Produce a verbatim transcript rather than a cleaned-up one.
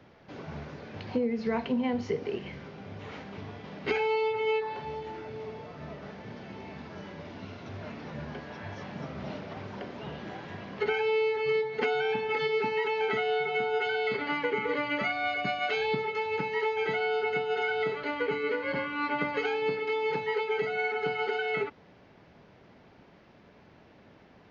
Here's Rockingham Cindy.